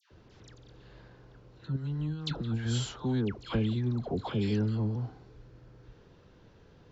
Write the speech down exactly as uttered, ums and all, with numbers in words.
На меня нарисует Полинку Калинову.